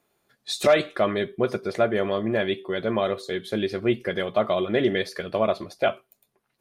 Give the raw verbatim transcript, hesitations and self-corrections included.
Strike kammib mõtetes läbi oma mineviku ja tema arust võib sellise võikateo taga olla neli meest, keda ta varasemast teab.